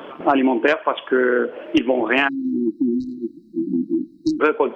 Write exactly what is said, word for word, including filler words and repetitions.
alimentaire parce qu'ils ne vont rien récolter.